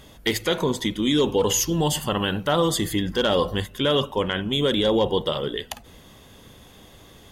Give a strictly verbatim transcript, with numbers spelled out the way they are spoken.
Está constituido por zumos fermentados y filtrados mezclados con almíbar y agua potable.